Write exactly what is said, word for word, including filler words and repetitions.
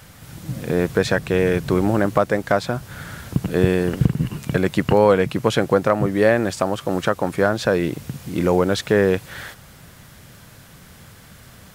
Eh, pese a que tuvimos un empate en casa, eh, el, equipo, el equipo se encuentra muy bien, estamos con mucha confianza y, y lo bueno es que